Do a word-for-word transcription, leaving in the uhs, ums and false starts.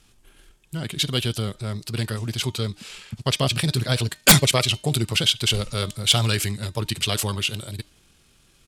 Ja, ik, ik zit een beetje te, uh, te bedenken hoe dit is goed. Uh, participatie begint natuurlijk eigenlijk... participatie is een continu proces tussen uh, uh, samenleving, uh, politieke besluitvormers en... en